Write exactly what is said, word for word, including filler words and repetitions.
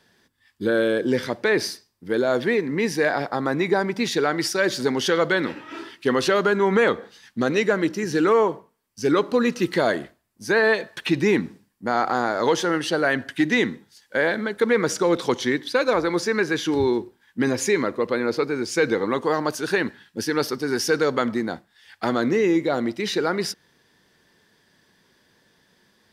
לחפש ולהבין מי זה המנהיג האמיתי של עם ישראל, שזה משה רבנו. כי משה רבנו אומר, מנהיג אמיתי זה לא, זה לא פוליטיקאי, זה פקידים. ראש הממשלה הם פקידים, הם מקבלים משכורת חודשית, בסדר, אז הם עושים איזשהו, מנסים על כל פנים לעשות איזה סדר, הם לא כל כך מצליחים, מנסים לעשות איזה סדר במדינה. המנהיג האמיתי של עם ישראל,